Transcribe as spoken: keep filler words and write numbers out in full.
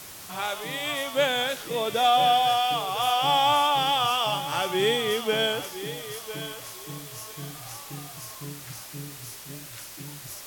حبیب خدا حبیب